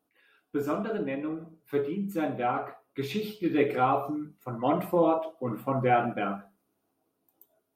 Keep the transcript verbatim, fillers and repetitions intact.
Besondere Nennung verdient sein Werk "Geschichte der Grafen von Montfort und von Werdenberg".